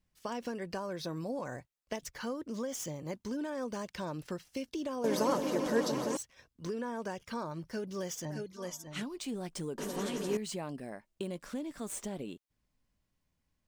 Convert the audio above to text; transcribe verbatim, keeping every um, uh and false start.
five hundred dollars or more, that's code LISTEN at Blue Nile dot com for fifty dollars off your purchase. Blue Nile dot com, code LISTEN. Code LISTEN. How would you like to look five years younger? In a clinical study,